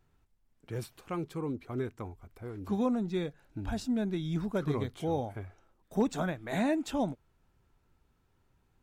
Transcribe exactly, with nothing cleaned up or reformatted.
레스토랑처럼 변했던 것 같아요. 이제. 그거는 이제 음. 팔십 년대 이후가 그렇죠. 되겠고 네. 그 전에 맨 처음